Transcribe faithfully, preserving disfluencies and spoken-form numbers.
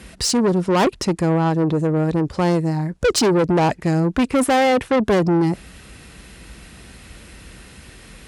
She would have liked to go out into the road and play there, but she would not go because I had forbidden it.